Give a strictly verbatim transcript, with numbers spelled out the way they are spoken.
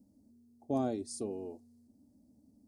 快速